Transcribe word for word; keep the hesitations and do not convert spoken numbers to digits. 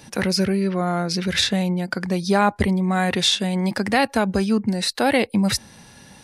разрыва, завершения, когда я принимаю решение, когда это обоюдная история, и мы